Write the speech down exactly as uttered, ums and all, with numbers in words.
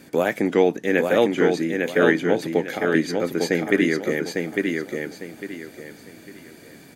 Black and gold N F L jersey carries multiple copies of the same video game.